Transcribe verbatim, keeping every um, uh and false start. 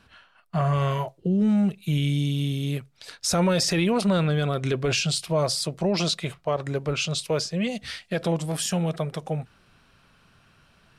ум. И самое серьезное, наверное, для большинства супружеских пар, для большинства семей, это вот во всем этом таком